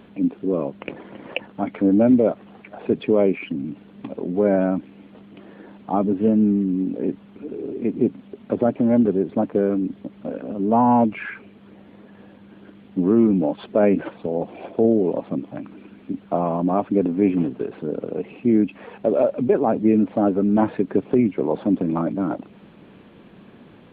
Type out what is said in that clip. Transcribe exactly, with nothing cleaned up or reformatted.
into the world. I can remember a situation where I was in, it, it, it, as I can remember it, it's like a, a large room or space or hall or something. Um, I often get a vision of this, a, a huge, a, a bit like the inside of a massive cathedral or something like that.